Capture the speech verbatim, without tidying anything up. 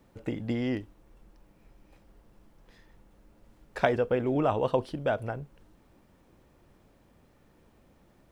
ติดีใครจะไปรู้ล่ะว่าเขาคิดแบบนั้น